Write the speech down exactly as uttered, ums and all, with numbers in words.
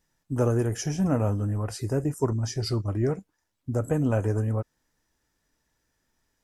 De la Direcció General d'Universitat i Formació Superior depèn l'Àrea d'Universitat.